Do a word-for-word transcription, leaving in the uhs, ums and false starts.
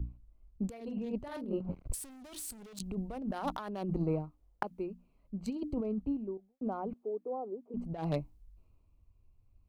ਡੈਲੀਗੇਟਾਂ ਨੇ ਸੁੰਦਰ ਸੂਰਜ ਡੁੱਬਣ ਦਾ ਆਨੰਦ ਲਿਆ ਅਤੇ ਜੀ ਟਵੰਟੀ ਲੋਗੋ ਨਾਲ ਫੋਟੋਆਂ ਵੀ ਖਿੱਚਦਾ ਹੈ।